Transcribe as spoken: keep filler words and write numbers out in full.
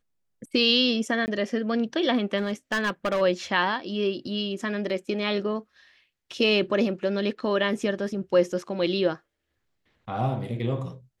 Sí, San Andrés es bonito y la gente no es tan aprovechada y, y San Andrés tiene algo que, por ejemplo, no le cobran ciertos impuestos como el IVA. Ah, mira qué loco.